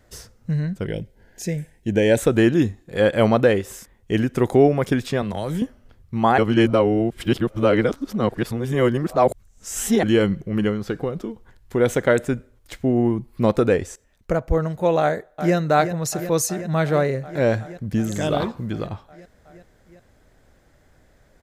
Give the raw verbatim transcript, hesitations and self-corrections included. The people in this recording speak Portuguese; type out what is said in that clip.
uhum. tá ligado? Sim. E daí essa dele é, é uma dez. Ele trocou uma que ele tinha nove, mas eu virei da U F, eu da graças não, porque senão não tinha o limite da U F. Se ele é um milhão e não sei quanto, por essa carta, tipo, nota dez. Pra pôr num colar e andar como se fosse uma joia. É, bizarro, Caralho. bizarro.